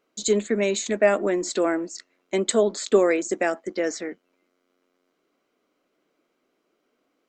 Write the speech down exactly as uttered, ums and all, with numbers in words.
information about windstorms, and told stories about the desert.